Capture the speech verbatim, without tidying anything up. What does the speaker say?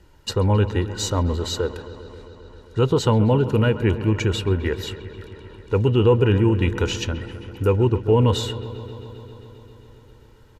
se moliti samo za sebe. Zato sam u molitvu najprije uključio svoju djecu, da budu dobri ljudi i kršćani, da budu ponos